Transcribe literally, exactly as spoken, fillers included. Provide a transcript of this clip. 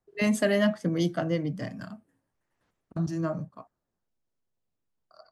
連されなくてもいいかねみたいな感じなのか。